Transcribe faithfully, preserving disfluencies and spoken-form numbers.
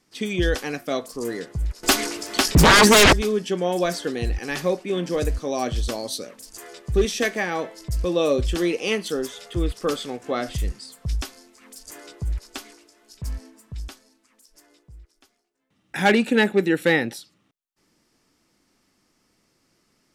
two-year N F L career. That was the interview with Jamal Westerman, and I hope you enjoy the collages also. Please check out below to read answers to his personal questions. How do you connect with your fans?